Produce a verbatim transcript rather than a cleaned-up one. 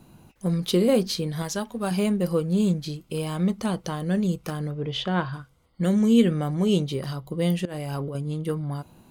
Omu kiro eki nihaza kubaho embeho nyingi eya mita ataano n'etaano buri shaaha n'omwirima mwingi ahakuba enjura yagwa nyingi omu mwaka.